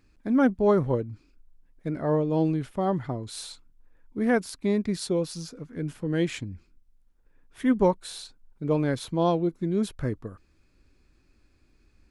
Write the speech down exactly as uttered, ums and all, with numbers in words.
In my boyhood, in our lonely farmhouse, we had scanty sources of information. Few books, and only a small weekly newspaper.